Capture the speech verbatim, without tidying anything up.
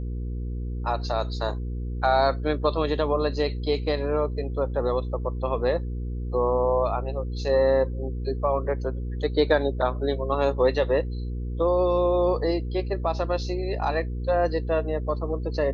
আচ্ছা আচ্ছা। আর তুমি প্রথমে যেটা বললে যে কেকেরও কিন্তু একটা ব্যবস্থা করতে হবে। তো আমি হচ্ছে উম, দুই পাউন্ডের যদি দুইটা কেক আনি তাহলে মনে হয় হয়ে যাবে। তো এই কেকের পাশাপাশি আরেকটা যেটা নিয়ে কথা বলতে চাই